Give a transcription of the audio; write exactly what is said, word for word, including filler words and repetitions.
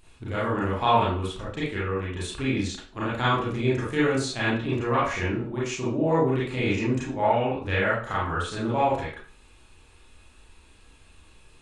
The government of Holland was particularly displeased on account of the interference and interruption which the war would occasion to all their commerce in the Baltic.